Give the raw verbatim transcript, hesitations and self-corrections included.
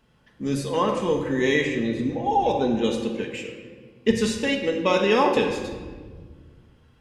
This artful creation is more than just a picture. It's a statement by the artist.